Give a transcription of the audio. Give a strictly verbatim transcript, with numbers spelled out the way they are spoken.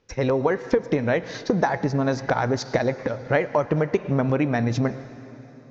hello world fifteen, right? So that is known as garbage collector, right? Automatic memory management